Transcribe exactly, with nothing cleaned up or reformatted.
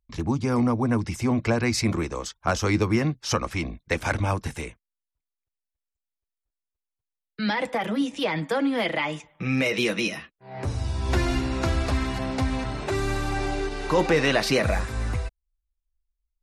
Contribuye a una buena audición clara y sin ruidos. ¿Has oído bien? Sonofin, de Pharma O T C. Marta Ruiz y Antonio Herraiz. Mediodía. COPE de la Sierra.